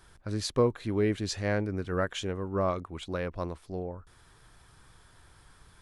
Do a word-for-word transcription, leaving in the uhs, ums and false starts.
As he spoke, he waved his hand in the direction of a rug which lay upon the floor.